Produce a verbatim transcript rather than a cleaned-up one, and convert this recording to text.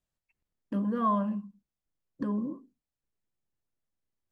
Đúng rồi. Đúng.